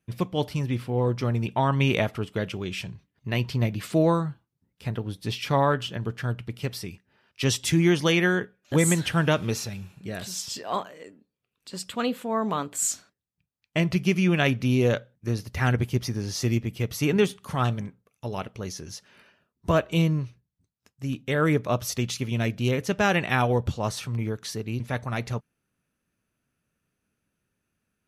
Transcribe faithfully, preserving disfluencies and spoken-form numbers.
football teams before joining the Army after his graduation. In nineteen ninety-four, Kendall was discharged and returned to Poughkeepsie. Just two years later, That's, women turned up missing. Yes. Just, uh, just twenty-four months. And to give you an idea, there's the town of Poughkeepsie, there's the city of Poughkeepsie, and there's crime in a lot of places. But in the area of upstate, to give you an idea, it's about an hour plus from New York City. In fact, when I tell